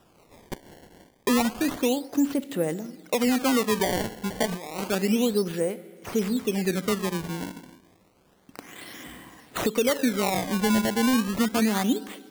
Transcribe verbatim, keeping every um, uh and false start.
et un faisceau conceptuel orientant le regard du savoir vers de nouveaux objets saisis selon de nouvelles origines. Ce colloque nous a, nous a donné une vision panoramique